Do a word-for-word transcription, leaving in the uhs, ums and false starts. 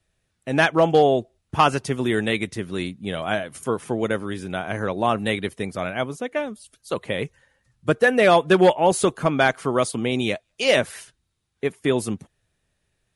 And that Rumble, positively or negatively, you know, I, for for whatever reason, I heard a lot of negative things on it. I was like, oh, it's okay. But then they all they will also come back for WrestleMania if it feels important.